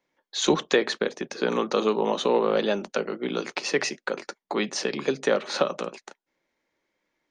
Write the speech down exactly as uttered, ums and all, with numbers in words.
Suhteekspertide sõnul tasub oma soove väljendada ka küllaltki seksikalt, kuid selgelt ja arusaadavalt.